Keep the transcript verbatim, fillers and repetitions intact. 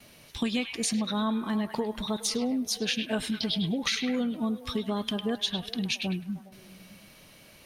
Projekt ist im Rahmen einer Kooperation zwischen öffentlichen Hochschulen und privater Wirtschaft entstanden.